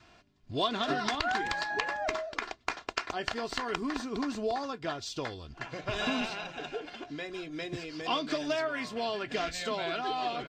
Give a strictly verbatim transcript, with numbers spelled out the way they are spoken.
one hundred monkeys. I feel sorry. Whose whose wallet got stolen? many, many, many. Uncle Larry's wallet got stolen. Oh,